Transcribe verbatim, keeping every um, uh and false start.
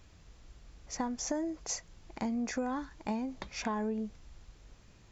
Samson Andria and Charle